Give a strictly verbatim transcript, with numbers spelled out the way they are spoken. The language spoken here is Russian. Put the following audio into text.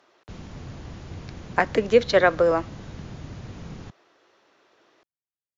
а ты где вчера было